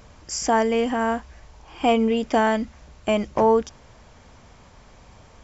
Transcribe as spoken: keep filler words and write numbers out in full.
Salleh Henry Tan and Ow